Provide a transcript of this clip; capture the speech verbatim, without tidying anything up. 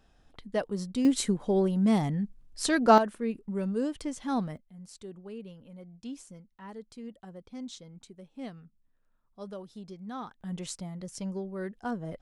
that was due to holy men, Sir Godfrey removed his helmet and stood waiting in a decent attitude of attention to the hymn, although he did not understand a single word of it.